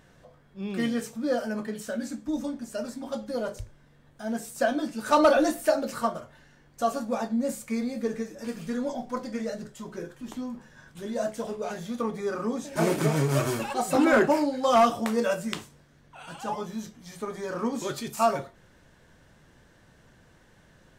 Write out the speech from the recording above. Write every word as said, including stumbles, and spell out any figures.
كاين اللي تقبل انا ما كنستعملش البوفون، كنستعملش المخدرات. انا استعملت الخمر. علاش استعملت الخمر؟ اتصلت بواحد الناس سكيريه قال لك هذاك الدري مو امبورتي، قال لي عندك التوكل. قلت له شنو؟ قال لي تاخذ واحد الجيتر ودير الروج. قسما بالله اخويا العزيز تاخذ جوج جيتر ديال الروج بحال